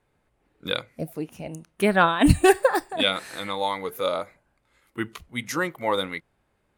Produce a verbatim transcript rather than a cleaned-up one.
Yeah. If we can get on. Yeah, and along with uh, we we drink more than we